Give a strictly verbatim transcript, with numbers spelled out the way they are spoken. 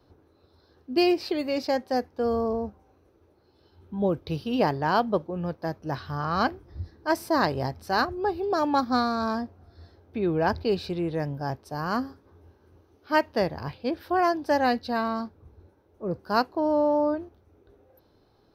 देश विदेशात जातो. मोठेही याला बघून होतात लहान, असा याचा महिमा महान. पिवळा केशरी रंगाचा हा तर आहे फळांचा राजा. ओळखा कोण?